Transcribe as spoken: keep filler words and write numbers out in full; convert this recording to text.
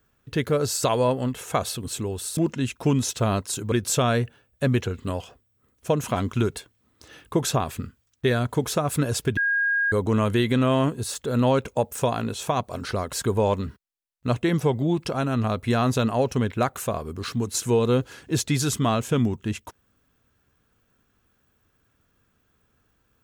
Kritiker ist sauer und fassungslos. Vermutlich Kunsttat. Polizei ermittelt noch. Von Frank Lütt. Cuxhaven. Der Cuxhaven-S P D Gunnar Wegener ist erneut Opfer eines Farbanschlags geworden. Nachdem vor gut eineinhalb Jahren sein Auto mit Lackfarbe beschmutzt wurde, ist dieses Mal vermutlich